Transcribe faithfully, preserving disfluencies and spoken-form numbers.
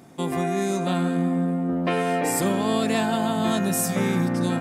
Зоряне світло